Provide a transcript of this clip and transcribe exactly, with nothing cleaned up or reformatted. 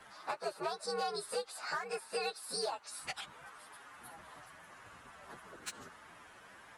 at this nineteen ninety-six Honda Civic C X.